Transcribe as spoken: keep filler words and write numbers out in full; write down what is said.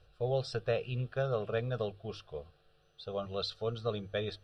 Fou el setè inca del regne del Cusco, segons les fonts de l'Imperi Espanyol.